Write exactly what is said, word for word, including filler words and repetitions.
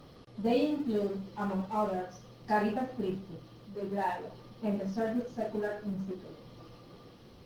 They include, among others, Caritas Christi, the Grail, and the Secular Institute.